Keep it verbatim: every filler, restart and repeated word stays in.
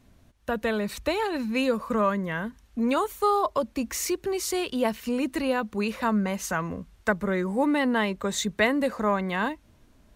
Τα τελευταία δύο χρόνια νιώθω ότι ξύπνησε η αθλήτρια που είχα μέσα μου. Τα προηγούμενα είκοσι πέντε χρόνια